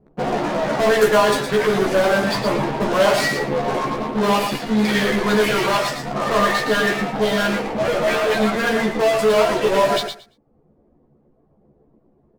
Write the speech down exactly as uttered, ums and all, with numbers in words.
How are your guys particularly with veterans from the rest? Not you limit your rest to some extent if you can. And you get any thoughts about the officers?